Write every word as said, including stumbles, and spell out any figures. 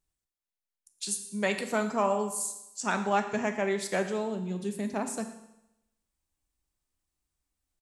Just make your phone calls, time block the heck out of your schedule, and you'll do fantastic.